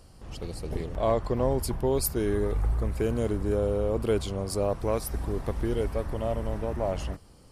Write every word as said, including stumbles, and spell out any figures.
Što do sad bilo? Ako na ulici postoji kontejner gdje je određeno za plastiku, papire i tako, naravno da odlažem.